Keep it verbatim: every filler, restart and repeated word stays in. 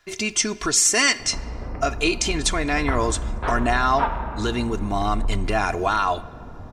fifty-two percent of eighteen to twenty-nine year olds are now living with mom and dad. Wow.